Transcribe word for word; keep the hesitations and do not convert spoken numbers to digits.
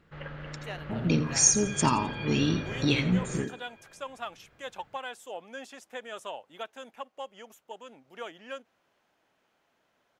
柳丝藻为盐子。 특성상 쉽게 적발할 수 없는 시스템이어서 이 같은 편법 이용 수법은 무려 일 년